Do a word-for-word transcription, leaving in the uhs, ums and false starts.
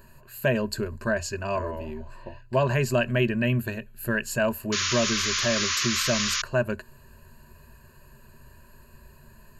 failed to impress in our oh, review. Fuck. While Hazelight made a name for, for itself with Brothers: A Tale of Two Sons' clever